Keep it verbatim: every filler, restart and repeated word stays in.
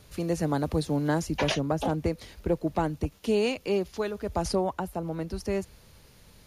fin de semana pues una situación bastante preocupante. ¿Qué eh, fue lo que pasó hasta el momento ustedes?